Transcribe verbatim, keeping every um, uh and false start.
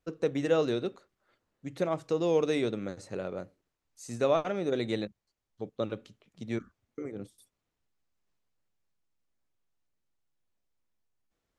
haftalık da bir lira alıyorduk. Bütün haftalığı orada yiyordum mesela ben. Sizde var mıydı öyle gelin? Toplanıp git, gidiyor muydunuz?